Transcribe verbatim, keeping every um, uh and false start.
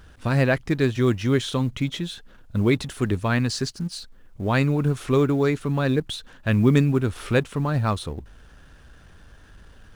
If I had acted as your Jewish song teaches and waited for divine assistance, wine would have flowed away from my lips and women would have fled from my household.